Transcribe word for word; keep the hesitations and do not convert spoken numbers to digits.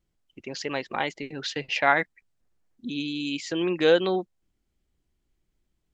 E tem o C mais mais, tem o C Sharp. E, se eu não me engano,